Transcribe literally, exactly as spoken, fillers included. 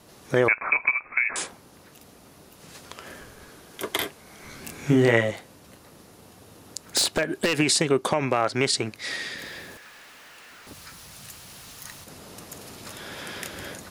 Yeah. Every single com bar is missing.